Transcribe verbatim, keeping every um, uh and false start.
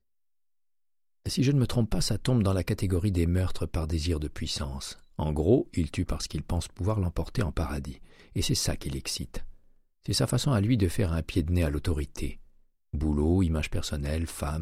Si je ne me trompe pas, ça tombe dans la catégorie des meurtres par désir de puissance. En gros, il tue parce qu'il pense pouvoir l'emporter en paradis. Et c'est ça qui l'excite. C'est sa façon à lui de faire un pied de nez à l'autorité. Boulot, image personnelle, femme,